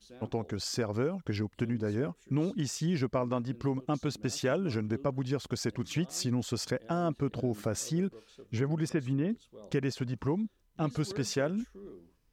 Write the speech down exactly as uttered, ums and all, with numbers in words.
en tant que serveur, que j'ai obtenu d'ailleurs. Non, ici, je parle d'un diplôme un peu spécial. Je ne vais pas vous dire ce que c'est tout de suite, sinon ce serait un peu trop facile. Je vais vous laisser deviner quel est ce diplôme un peu spécial.